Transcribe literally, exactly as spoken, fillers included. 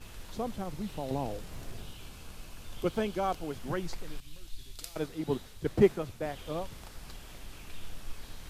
sometimes we fall off. But thank God for his grace and his mercy that God is able to pick us back up.